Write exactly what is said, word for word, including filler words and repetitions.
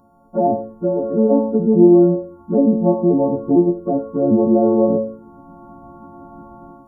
Maybe talking about the food, that's